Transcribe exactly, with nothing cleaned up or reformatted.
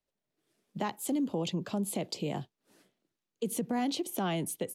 That's an important concept here. It's a branch of science that